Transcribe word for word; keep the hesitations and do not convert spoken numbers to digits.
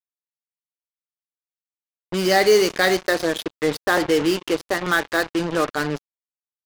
L'Unidari de Càritas Arxiprestal de Vic està emmarcat dins l'organització.